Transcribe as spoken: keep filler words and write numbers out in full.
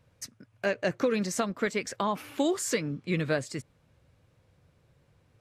uh, according to some critics, are forcing universities